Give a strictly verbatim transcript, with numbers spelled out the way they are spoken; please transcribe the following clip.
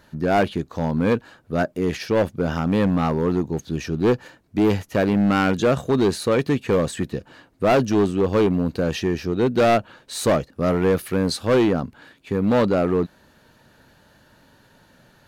درک کامل و اشراف به همه موارد گفته شده، بهترین مرجع خود سایت کراسفیت و جزوه های منتشر شده در سایت و رفرنس هایی هم که ما در